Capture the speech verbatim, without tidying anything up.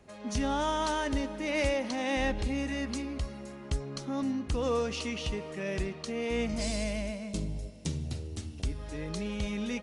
जानते हैं फिर भी हम कोशिश करते हैं, कितनी